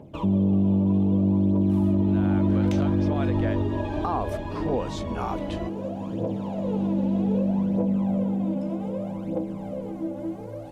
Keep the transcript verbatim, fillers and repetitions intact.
No, well, don't try it again. Of course not.